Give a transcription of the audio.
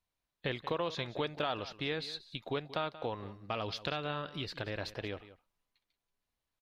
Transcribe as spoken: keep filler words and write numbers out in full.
El coro se encuentra a los pies y cuenta con balaustrada y escalera exterior.